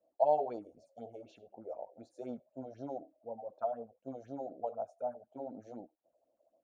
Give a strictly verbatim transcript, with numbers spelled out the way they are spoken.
always in Haitian Creole. We say toujours one more time, toujours one last time, toujours.